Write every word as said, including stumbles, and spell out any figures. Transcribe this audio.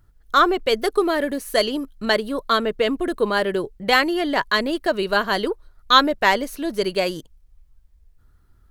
ఆమె పెద్ద కుమారుడు సలీం మరియు ఆమె పెంపుడు కుమారుడు డానియల్ల అనేక వివాహాలు ఆమె ప్యాలెస్లో జరిగాయి.